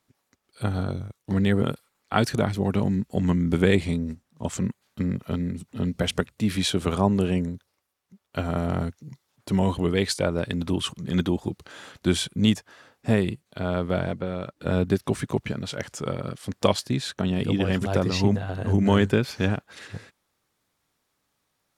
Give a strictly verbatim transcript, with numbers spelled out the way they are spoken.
uh, wanneer we uitgedaagd worden om, om een beweging of een, een, een, een perspectivische verandering uh, te mogen beweegstellen in de, doels, in de doelgroep. Dus niet, hey, uh, wij hebben uh, dit koffiekopje en dat is echt uh, fantastisch. Kan jij Heel iedereen vertellen hoe, uh, hoe mooi het is? Ja. ja.